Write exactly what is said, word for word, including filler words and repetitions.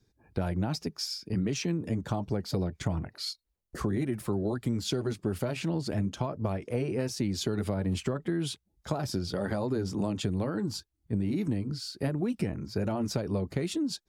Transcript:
diagnostics, emission, and complex electronics. Created for working service professionals and taught by A S E-certified instructors, classes are held as lunch and learns in the evenings and weekends at on-site locations